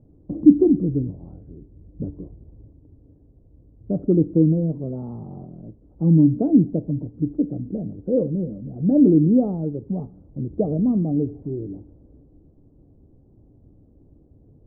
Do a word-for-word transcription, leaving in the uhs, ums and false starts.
Plutôt un peu de l'orage, d'accord. Parce que le tonnerre, là, en montagne, il tape encore plus près qu'en plaine. Vous savez, on est, on est à même le nuage, quoi. On est carrément dans le feu, là.